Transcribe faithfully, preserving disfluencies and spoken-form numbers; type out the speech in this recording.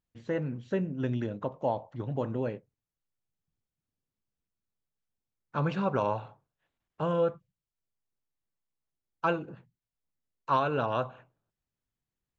เส้นเส้นเหลืองๆกรอบๆอยู่ข้างบนด้วยเอาไม่ชอบเหรอเออเอาอ๋อเหรอ